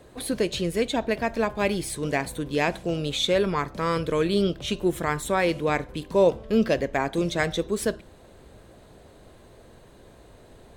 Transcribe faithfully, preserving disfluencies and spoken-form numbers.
opt sute cincizeci a plecat la Paris, unde a studiat cu Michel Martin Drolling și cu François-Edouard Picot. Încă de pe atunci a început să